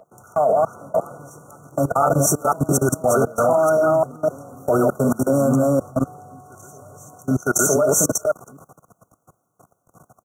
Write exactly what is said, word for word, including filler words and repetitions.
Oh, and obviously I'm here for you, for your convenience, for selection.